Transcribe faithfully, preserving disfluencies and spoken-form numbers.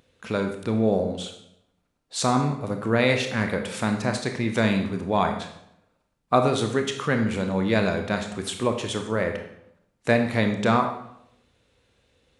clothed the walls. Some of a greyish agate fantastically veined with white, others of rich crimson or yellow dashed with splotches of red. Then came dark